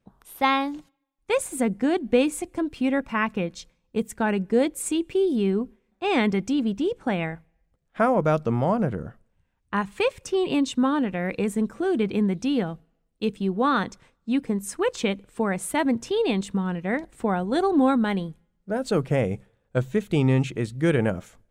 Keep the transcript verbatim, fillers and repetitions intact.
三 This is a good basic computer package. It's got a good C P U and a D V D player. How about the monitor? A fifteen inch monitor is included in the deal. If you want, you can switch it for a seventeen inch monitor for a little more money. That's okay. A fifteen inch is good enough.